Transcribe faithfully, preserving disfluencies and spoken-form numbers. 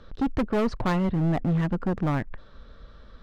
Keep the girls quiet and let me have a good lark.